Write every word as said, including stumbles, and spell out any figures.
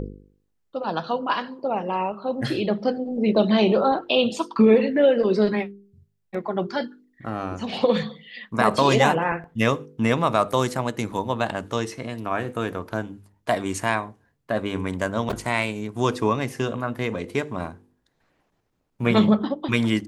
Tôi bảo là không bạn, tôi bảo là không chị, độc thân gì tầm này nữa, em sắp cưới đến nơi rồi, giờ này còn độc thân. Ờ, Xong rồi mà vào chị tôi ấy bảo nhá, là nếu nếu mà vào tôi trong cái tình huống của bạn, tôi sẽ nói là tôi là độc thân. Tại vì sao? Tại vì mình đàn ông con trai vua chúa ngày xưa cũng năm thê bảy thiếp mà. mình mình thì